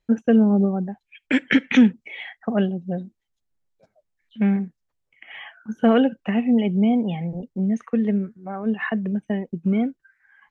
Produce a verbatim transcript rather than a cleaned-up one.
بس الموضوع ده هقول لك بقى. مم. بص هقول لك، انت عارف ان الادمان، يعني الناس كل ما اقول لحد مثلا ادمان